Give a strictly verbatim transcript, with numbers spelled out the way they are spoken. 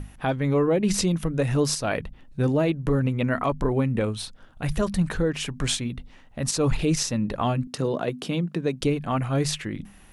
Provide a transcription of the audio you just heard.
Having already seen from the hillside the light burning in our upper windows, I felt encouraged to proceed, and so hastened on till I came to the gate on High Street.